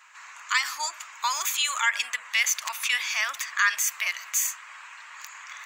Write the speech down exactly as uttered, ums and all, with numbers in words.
I hope all of you are in the best of your health and spirits.